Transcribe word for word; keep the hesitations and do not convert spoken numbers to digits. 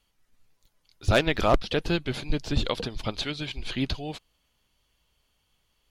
Seine Grabstätte befindet sich auf dem Französischen Friedhof